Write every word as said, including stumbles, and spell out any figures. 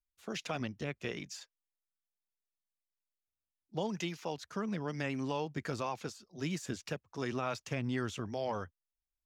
first time in decades. Loan defaults currently remain low because office leases typically last ten years or more.